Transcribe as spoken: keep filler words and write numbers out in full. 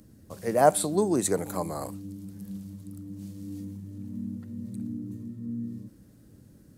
It absolutely is going to come out.